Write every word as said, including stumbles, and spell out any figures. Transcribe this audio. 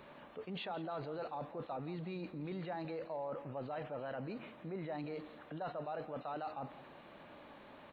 तो इंशाअल्लाह अज़्ज़ व जल आपको तावीज़ भी मिल जाएंगे और वज़ाइफ वगैरह भी मिल जाएंगे। अल्लाह तबारक व तआला आप